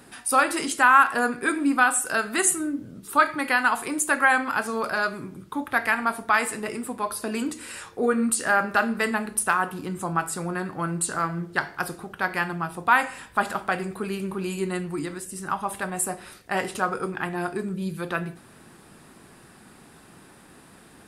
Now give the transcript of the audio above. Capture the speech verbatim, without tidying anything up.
Sollte ich da ähm, irgendwie was äh, wissen, folgt mir gerne auf Instagram, also ähm, guckt da gerne mal vorbei, ist in der Infobox verlinkt und ähm, dann, wenn, dann gibt es da die Informationen und ähm, ja, also guckt da gerne mal vorbei, vielleicht auch bei den Kollegen, Kolleginnen, wo ihr wisst, die sind auch auf der Messe. Äh, ich glaube, irgendeiner, irgendwie wird dann die